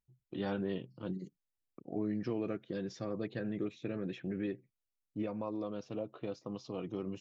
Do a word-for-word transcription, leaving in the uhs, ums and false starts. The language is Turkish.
Yani hani oyuncu olarak yani sahada kendini gösteremedi. Şimdi bir Yamal'la mesela kıyaslaması var.